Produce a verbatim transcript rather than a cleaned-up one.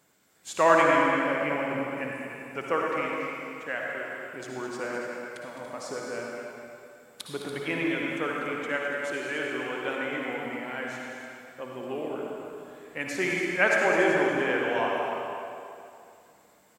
Starting in, you know, in, in the thirteenth chapter is where it's at. I don't know if I said that. But the beginning of the thirteenth chapter, it says Israel had done evil in the eyes of the Lord. And see, that's what Israel did a lot.